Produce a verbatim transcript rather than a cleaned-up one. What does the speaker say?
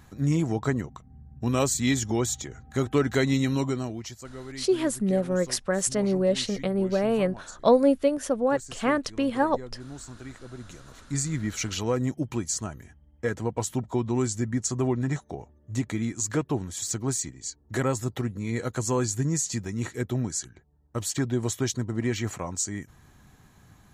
Не его конек. У нас есть гости. Как только они немного научатся говорить... She has never expressed any wish in any way and only thinks of what can't be helped. Изъявивших желание уплыть с нами. Этого поступка удалось добиться довольно легко. Дикари с готовностью согласились. Гораздо труднее оказалось донести до них эту мысль. Обследуя восточное побережье Франции,